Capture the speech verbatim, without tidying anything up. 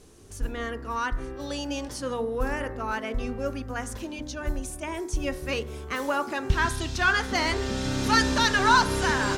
To the man of God, lean into the word of God, and you will be blessed. Can you join me? Stand to your feet and welcome Pastor Jonathan Fontanarosa.